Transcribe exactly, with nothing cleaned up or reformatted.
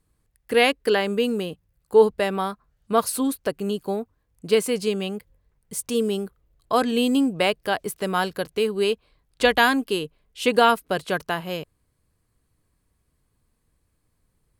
Crack climbing میں کوہ پیما مخصوص تکنیکوں جیسے جیمنگ، سٹیمنگ اور لیینگ بیک کا استعمال کرتے ہوئے چٹان کے شگاف پر چڑھتا ہے۔